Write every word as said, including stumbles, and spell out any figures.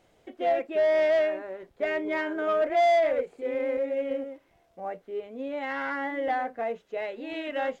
Nenorėsi, motinėlė, kas čia yra, aš